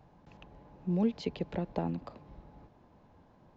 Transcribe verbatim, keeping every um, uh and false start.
мультики про танк